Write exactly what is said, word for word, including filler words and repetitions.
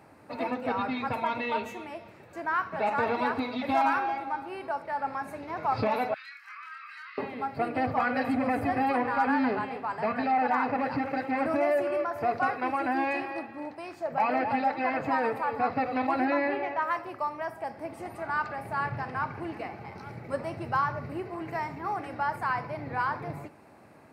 पक्ष में चुनाव प्रचार किया। मुख्यमंत्री डॉक्टर रमन सिंह ने कांग्रेस संतोष पांडे जी उपस्थित है, उनका भी डोंडीला विधानसभा क्षेत्र की ओर से सशक्त नमन है। बालोद जिला की ओर से सशक्त नमन है। ने कहा कि कांग्रेस के अध्यक्ष चुनाव प्रचार करना भूल गए हैं, मुद्दे की बात भी भूल गए हैं, उन्हें बस आए दिन रात